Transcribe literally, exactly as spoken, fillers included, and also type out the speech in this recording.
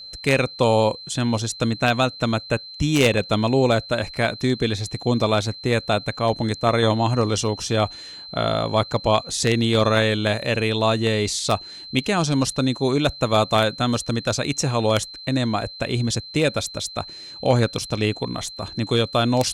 kertoo semmoisista, mitä ei välttämättä tiedetä. Mä luulen, että ehkä tyypillisesti kuntalaiset tietää, että kaupunki tarjoaa mahdollisuuksia äh, vaikkapa senioreille eri lajeissa. Mikä on semmoista niin kuin yllättävää tai tämmöistä, mitä sä itse haluaisit enemmän, että ihmiset tietäisi tästä ohjatusta liikunnasta? Niin kuin jotain